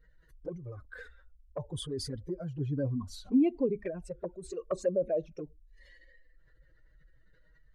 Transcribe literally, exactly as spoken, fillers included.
Podvlak okusuje sirty až do živého masa. Několikrát se pokusil o sebevraždu.